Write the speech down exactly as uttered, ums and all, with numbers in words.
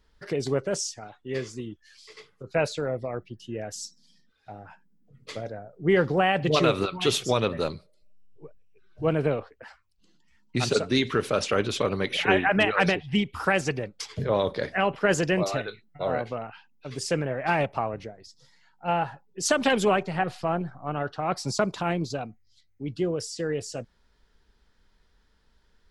is with us. Uh, he is the professor of R P T S. Uh, but uh, we are glad that one of them, just one today. of them. One of those. You I'm said sorry. the professor. I just want to make sure. I, you, I meant I meant the president. Oh, okay. El Presidente well, right. of, uh, of the seminary. I apologize. Uh, sometimes we like to have fun on our talks, and sometimes um, we deal with serious subjects.